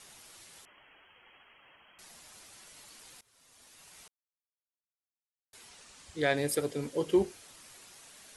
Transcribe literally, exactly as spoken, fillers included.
يعني هي صيغة أوتو